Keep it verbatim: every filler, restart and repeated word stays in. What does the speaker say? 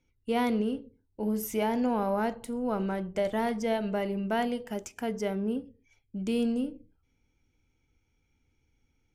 yaani uhusiano wa watu wa madaraja mbalimbali katika jamii, dini,